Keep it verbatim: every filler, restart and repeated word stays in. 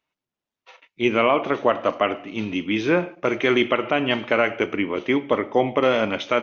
I de l'altra quarta part indivisa, perquè li pertany amb caràcter privatiu per compra en estat